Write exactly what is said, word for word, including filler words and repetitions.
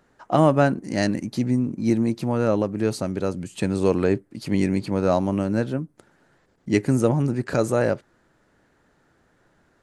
Ama ben yani iki bin yirmi iki model alabiliyorsan biraz bütçeni zorlayıp iki bin yirmi iki model almanı öneririm. Yakın zamanda bir kaza yaptım.